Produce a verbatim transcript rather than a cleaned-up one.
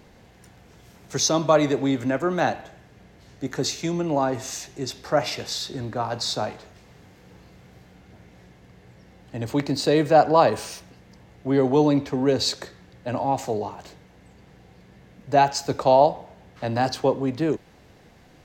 for somebody that we've never met, because human life is precious in God's sight. And if we can save that life, we are willing to risk an awful lot. That's the call, and that's what we do.